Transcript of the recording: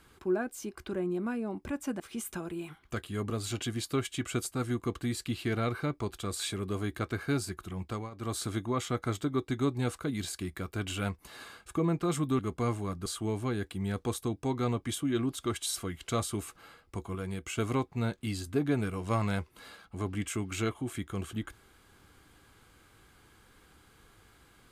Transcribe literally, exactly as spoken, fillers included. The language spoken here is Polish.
populacji, które nie mają precedensu w historii. Taki obraz rzeczywistości przedstawił koptyjski hierarcha podczas środowej katechezy, którą Tawadros wygłasza każdego tygodnia w kairskiej katedrze. W komentarzu do Pawła do słowa, jakimi apostoł Pogan opisuje ludzkość swoich czasów, pokolenie przewrotne i zdegenerowane w obliczu grzechów i konfliktów